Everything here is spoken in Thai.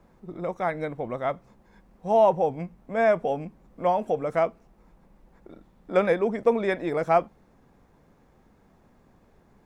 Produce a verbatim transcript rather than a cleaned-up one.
แล้วการเงินผมล่ะครับพ่อผมแม่ผมน้องผมล่ะครับแล้วไหนลูกที่ต้องเรียนอีกล่ะครับ